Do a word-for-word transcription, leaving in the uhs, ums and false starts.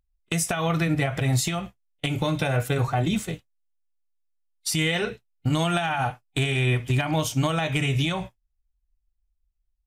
esta orden de aprehensión en contra de Alfredo Jalife. Si él no la, eh, digamos, no la agredió